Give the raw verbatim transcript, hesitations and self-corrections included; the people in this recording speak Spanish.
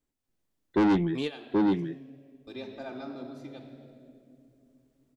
Tú dime, Mira, tú dime. podría estar hablando de música